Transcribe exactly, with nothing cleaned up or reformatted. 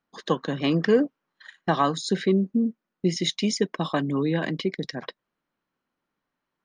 Dr Henkel herauszufinden, wie sich diese Paranoia entwickelt hat.